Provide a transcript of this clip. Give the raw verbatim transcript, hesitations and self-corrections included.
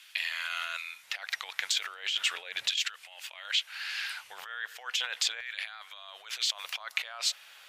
and tactical considerations related to strip mall fires. We're very fortunate today to have uh, with us on the podcast